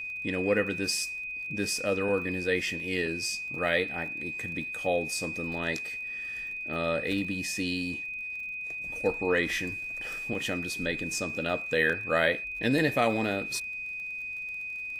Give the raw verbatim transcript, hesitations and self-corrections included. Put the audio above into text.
you know, whatever this this other organization is, right? I, it could be called something like uh, A B C Corporation, which I'm just making something up there, right? And then if I want to